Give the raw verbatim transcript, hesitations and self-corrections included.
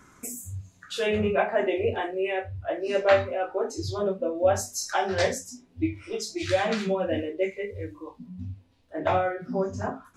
Training academy at, near, at nearby airport is one of the worst unrest which began more than a decade ago. And our reporter